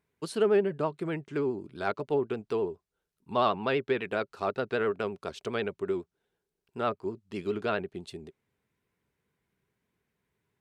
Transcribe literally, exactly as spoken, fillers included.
అవసరమైన డాక్యుమెంట్లు లేకపోవటంతో మా అమ్మాయి పేరిట ఖాతా తెరవడం కష్టమైనప్పుడు నాకు దిగులుగా అనిపించింది.